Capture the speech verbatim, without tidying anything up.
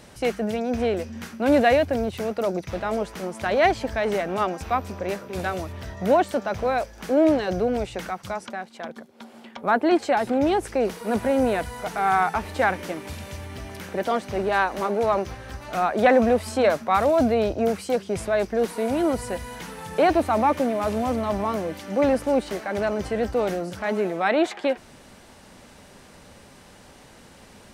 все эти две недели, но не дает им ничего трогать, потому что настоящий хозяин, мама с папой, приехали домой. Вот что такое умная, думающая кавказская овчарка. В отличие от немецкой, например, овчарки, при том, что я могу вам, я люблю все породы, и у всех есть свои плюсы и минусы, эту собаку невозможно обмануть. Были случаи, когда на территорию заходили воришки,